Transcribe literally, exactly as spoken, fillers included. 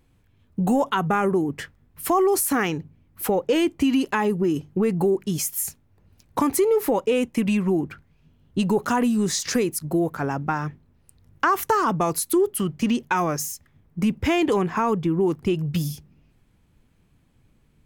go Aba Road, follow sign for A three highway wey go east. Continue for A three road, e go carry you straight go Calabar. After about two to three hours, depend on how the road take be,